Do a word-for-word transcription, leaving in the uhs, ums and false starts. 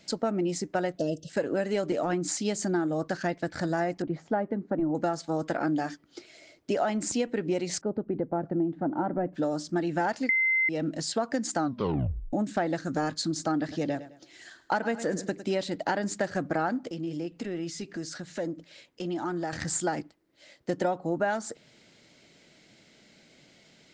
Tsoppa munisipaliteit veroordeel die A N C se nalatigheid wat gelei het tot die sluiting van die Hobbas wateraanleg. Die A N C probeer die skuld op die Departement van Arbeid plaas, maar die werklike probleem is swak in stand, onveilige werksomstandighede. Arbeidsinspekteurs het ernstige brand en elektrorisiko's gevind en die aanleg gesluit. Dit raak Hobbas